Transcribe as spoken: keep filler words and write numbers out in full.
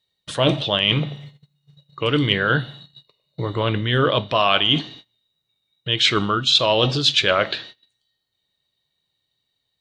front plane, go to mirror. We're going to mirror a body. Make sure merge solids is checked.